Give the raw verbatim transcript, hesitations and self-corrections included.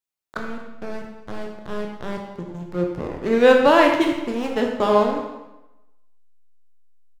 Remember, I keep singing the song?